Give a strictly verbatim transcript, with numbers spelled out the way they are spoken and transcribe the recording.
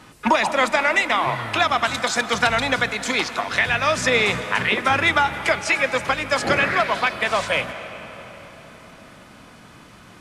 ¡Vuestros Danonino! Clava palitos en tus Danonino Petit Suisse, congélalos y... ¡arriba, arriba! ¡Consigue tus palitos con el nuevo pack de doce!